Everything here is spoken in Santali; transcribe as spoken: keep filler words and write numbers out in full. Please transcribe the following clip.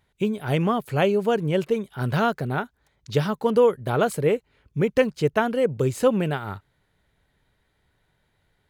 ᱤᱧ ᱟᱭᱢᱟ ᱯᱷᱞᱟᱭᱳভাᱨ ᱧᱮᱞᱛᱮᱧ ᱟᱸᱫᱷᱟ ᱟᱠᱟᱱᱟ ᱡᱟᱦᱟᱸ ᱠᱚᱫᱚ ᱰᱟᱞᱟᱥ ᱨᱮ ᱢᱤᱫᱴᱟᱝ ᱪᱮᱛᱟᱱ ᱨᱮ ᱵᱟᱹᱭᱥᱟᱹᱣ ᱢᱮᱱᱟᱜᱼᱟ ᱾